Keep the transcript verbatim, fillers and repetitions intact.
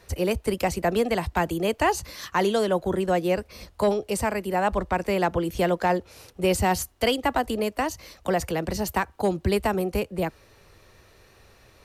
eléctricas y también de las patinetas, al hilo de lo ocurrido ayer con esa retirada por parte de la policía local de esas treinta patinetas con las que la empresa está completamente de acuerdo.